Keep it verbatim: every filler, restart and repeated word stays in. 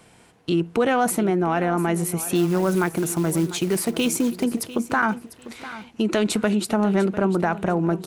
E por ela ser menor, ela é mais acessível, as máquinas são mais antigas, só que aí sim tem que disputar. Então, tipo, a gente tava vendo pra mudar pra uma